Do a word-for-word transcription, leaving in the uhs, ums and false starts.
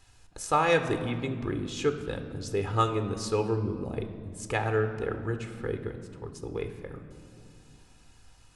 A sigh of the evening breeze shook them as they hung in the silver moonlight and scattered their rich fragrance towards the wayfarer.